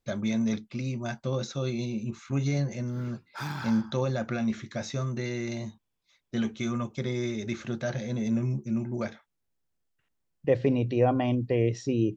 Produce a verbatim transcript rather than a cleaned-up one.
también el clima, todo eso eh, influye en, en toda la planificación de, de lo que uno quiere disfrutar en, en un, en un lugar. Definitivamente, sí.